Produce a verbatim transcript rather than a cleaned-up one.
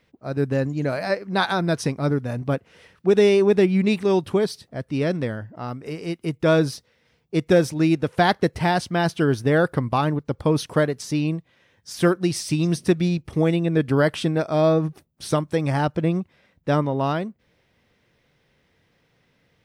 other than, you know, I, not, I'm not saying other than, but with a, with a unique little twist at the end there. Um, it, it, it does, it does lead. The fact that Taskmaster is there combined with the post-credit scene certainly seems to be pointing in the direction of something happening down the line.